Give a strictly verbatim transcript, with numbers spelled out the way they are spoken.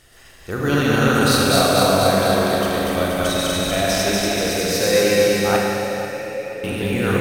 They're really nervous about sometimes twenty-five percent capacity because they say, I even here